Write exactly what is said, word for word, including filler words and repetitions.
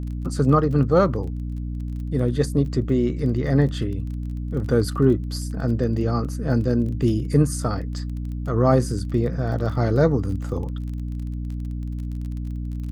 So it's not even verbal. You know, you just need to be in the energy of those groups, and then the answer, and then the insight arises be at a higher level than thought.